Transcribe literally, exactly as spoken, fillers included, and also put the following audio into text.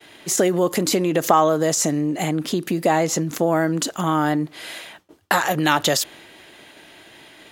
Obviously, we'll continue to follow this and, and keep you guys informed on uh, not just